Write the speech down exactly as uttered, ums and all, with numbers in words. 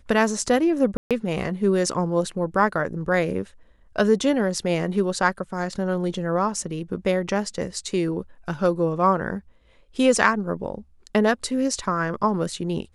but as a study of the brave man who is almost more braggart than brave, of the generous man who will sacrifice not only generosity but bear justice to a hogo of honor, he is admirable, and up to his time almost unique.